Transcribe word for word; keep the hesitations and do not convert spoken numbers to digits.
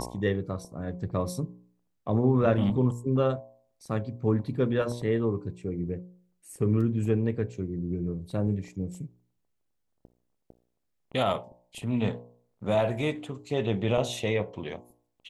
Eski devlet aslında ayakta kalsın. Ama bu Hı vergi hı. konusunda sanki politika biraz şeye doğru kaçıyor gibi. Sömürü düzenine kaçıyor gibi görüyorum. Sen ne düşünüyorsun? Ya şimdi vergi Türkiye'de biraz şey yapılıyor.